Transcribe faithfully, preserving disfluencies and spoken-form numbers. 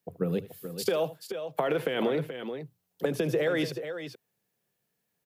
really, really, still, still part of the family. Part of the family. And since Aries, and since Aries